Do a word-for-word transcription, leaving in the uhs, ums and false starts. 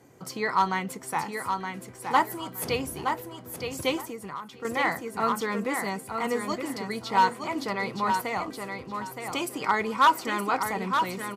to your online success. To your online success. Let's meet Stacy. Let's meet Stacy. Stacy is an entrepreneur, is an owns her own business, and is looking to reach out and generate more sales. Stacy already has her own website in place.